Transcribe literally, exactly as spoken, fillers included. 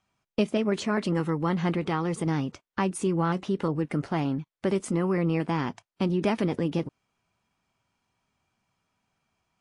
If they were charging over one hundred dollars a night, I'd see why people would complain, but it's nowhere near that, and you definitely get